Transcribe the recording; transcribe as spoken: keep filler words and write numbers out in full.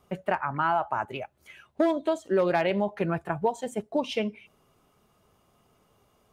nuestra amada patria. Juntos lograremos que nuestras voces se escuchen